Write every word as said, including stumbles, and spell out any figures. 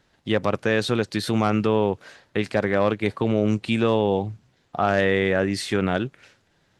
Y aparte de eso le estoy sumando el cargador que es como un kilo eh, adicional.